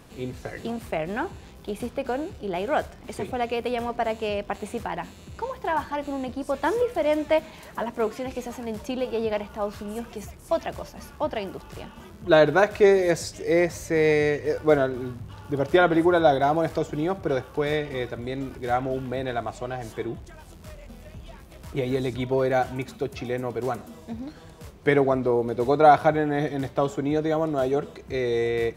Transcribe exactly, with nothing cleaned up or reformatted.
Inferno. Inferno, que hiciste con Eli Roth. Esa sí. fue la que te llamó para que participara. ¿Cómo es trabajar con un equipo tan diferente a las producciones que se hacen en Chile y a llegar a Estados Unidos, que es otra cosa, es otra industria? La verdad es que es, es eh, bueno, de partida la película la grabamos en Estados Unidos, pero después eh, también grabamos un mes en el Amazonas, en Perú. Y ahí el equipo era mixto chileno-peruano. Uh-huh. Pero cuando me tocó trabajar en, en Estados Unidos, digamos, en Nueva York, eh,